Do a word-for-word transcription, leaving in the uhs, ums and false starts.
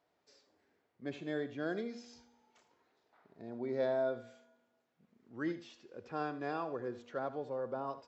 Missionary journeys, and we have reached a time now where his travels are about